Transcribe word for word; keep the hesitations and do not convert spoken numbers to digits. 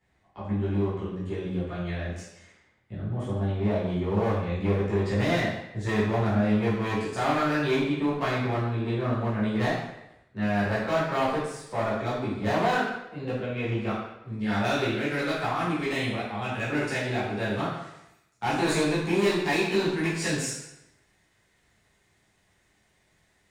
அப்படின்னு சொல்லி ஒருத்தர் வந்து கேள்வி கேட்பாங்க ஏதாச்சும். என்னமோ சொன்னாங்க, ஐயோ எங்கேயோ எடுத்து வச்சேனே, சரி போங்க நான் எங்கேயோ போயிடுச்சு. Seven hundred eighty two point one million என்னமோ நினைக்கிறேன் record profits for a club எவர் இந்த பிரீமியர் லீக். அதாவது யுனைடெட் தாண்டி போயிட்டாங்க, அவன் ரெண்டு சேனல் அப்படிதான் இருக்கான். அடுத்த விஷயம் வந்து பிஎல் டைட்டில் ப்ரிடிக்ஷன்ஸ்.